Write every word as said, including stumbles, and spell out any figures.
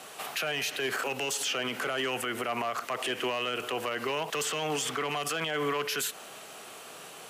Część tych obostrzeń krajowych w ramach pakietu alertowego to są zgromadzenia i uroczystości